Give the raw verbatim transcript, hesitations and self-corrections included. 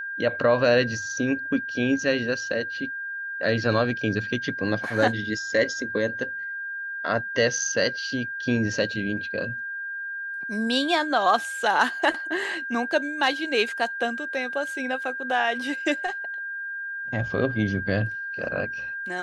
E a prova era de cinco e quinze às dezessete, às dezenove e quinze. Eu fiquei, tipo, na faculdade de sete e cinquenta até sete e quinze, sete e vinte, cara. Minha nossa! Nunca me imaginei ficar tanto tempo assim na faculdade. É, foi horrível, cara. Caraca. Não.